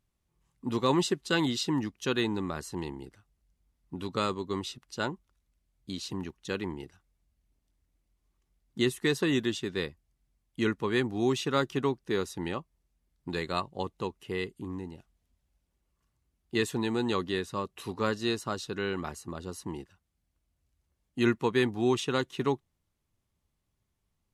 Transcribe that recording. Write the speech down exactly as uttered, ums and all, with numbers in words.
누가복음 십 장 이십육 절에 있는 말씀입니다. 누가복음 십 장 이십육 절입니다. 예수께서 이르시되 율법에 무엇이라 기록되었으며 내가 어떻게 읽느냐. 예수님은 여기에서 두 가지의 사실을 말씀하셨습니다. 율법에 무엇이라 기록